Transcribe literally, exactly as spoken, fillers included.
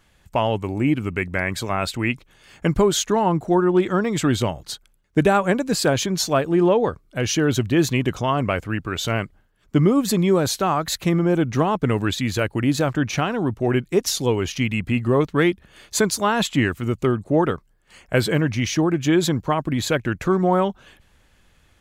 followed the lead of the big banks last week and post strong quarterly earnings results. The Dow ended the session slightly lower, as shares of Disney declined by three percent. The moves in U S stocks came amid a drop in overseas equities after China reported its slowest G D P growth rate since last year for the third quarter, as energy shortages and property sector turmoil